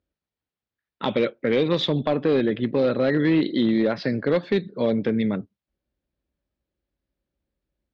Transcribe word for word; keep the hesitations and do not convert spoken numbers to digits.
Ah, pero, pero ellos son parte del equipo de rugby y hacen CrossFit o entendí mal.